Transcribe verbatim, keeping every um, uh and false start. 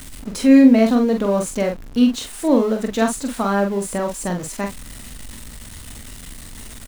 The two met on the doorstep, each full of a justifiable self-satisfaction.